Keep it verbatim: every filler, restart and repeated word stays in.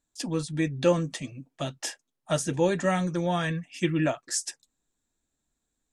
It was a bit daunting, but as the boy drank the wine, he relaxed.